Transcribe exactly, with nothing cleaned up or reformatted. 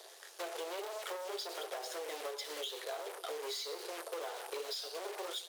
La primera fou interpretar-se en llenguatge musical, audició i cant coral, i la segona corresponent